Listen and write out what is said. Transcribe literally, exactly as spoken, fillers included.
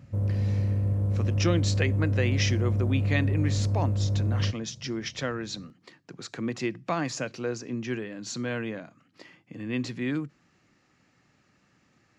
For the joint statement they issued over the weekend in response to nationalist Jewish terrorism that was committed by settlers in Judea and Samaria. In an interview,